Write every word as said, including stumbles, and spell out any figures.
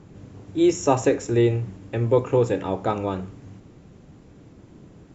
East Sussex Lane Amber Close and Hougang One